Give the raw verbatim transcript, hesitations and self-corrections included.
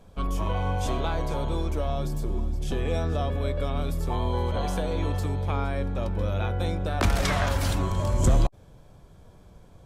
She like to do drugs too. She in love with guns too. They say you too piped up, but I think that I love you.